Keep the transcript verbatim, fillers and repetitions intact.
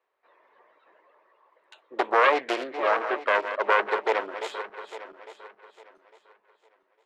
The boy didn't want to talk about the pyramids.